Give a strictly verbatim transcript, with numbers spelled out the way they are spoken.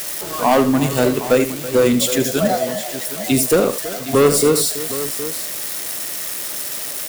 all money held by the institution is the bursar's